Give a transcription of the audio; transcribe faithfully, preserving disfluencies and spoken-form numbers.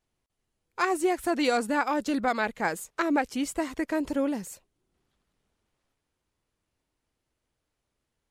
از صد و یازده عاجل به مرکز. همه چیز تحت کنترل است.